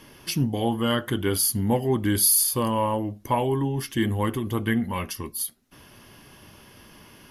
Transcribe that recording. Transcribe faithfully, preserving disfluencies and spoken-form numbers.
Die Bauwerke des Morro de São Paulo stehen heute unter Denkmalschutz.